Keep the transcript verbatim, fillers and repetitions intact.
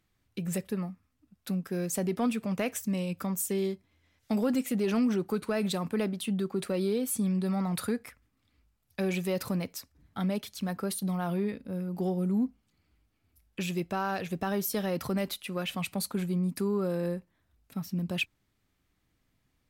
Exactement. Donc euh, ça dépend du contexte, mais quand c'est... En gros, dès que c'est des gens que je côtoie et que j'ai un peu l'habitude de côtoyer, s'ils me demandent un truc, euh, je vais être honnête. Un mec qui m'accoste dans la rue, euh, gros relou, je vais pas, je vais pas réussir à être honnête, tu vois. Enfin, je pense que je vais mytho... Euh... Enfin, c'est même pas...